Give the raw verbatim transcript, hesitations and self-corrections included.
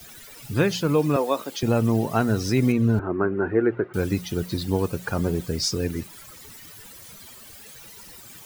ושלום לאורחת שלנו, אנה זימין, המנהלת הכללית של התזמורת הקאמרית הישראלית.